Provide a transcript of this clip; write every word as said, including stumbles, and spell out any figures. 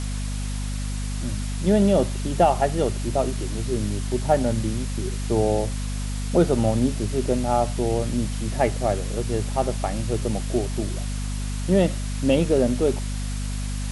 嗯，因为你有提到，还是有提到一点，就是你不太能理解说为什么你只是跟他说你骑太快了，而且他的反应会这么过度了，因为每一个人对